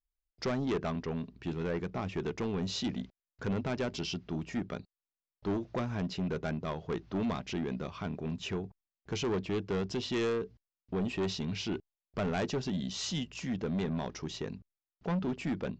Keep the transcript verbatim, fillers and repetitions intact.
专业当中，比如在一个大学的中文系里，可能大家只是读剧本，读关汉卿的《单刀会》，读马致远的《汉宫秋》。可是我觉得这些文学形式本来就是以戏剧的面貌出现，光读剧本